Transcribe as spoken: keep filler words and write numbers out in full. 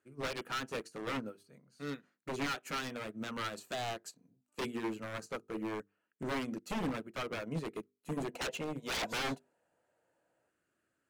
lighter context to learn those things. Mm. Because you're not trying to like memorize facts and figures and all that stuff, but you're you're learning the tune, like we talked about in music. It, tunes are catchy, you yes. learned.